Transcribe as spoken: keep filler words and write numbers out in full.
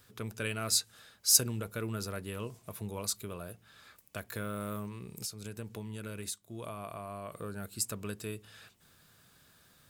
ten, který nás sedm Dakarů nezradil a fungoval skvěle, tak samozřejmě ten poměr risku a, a nějaký stability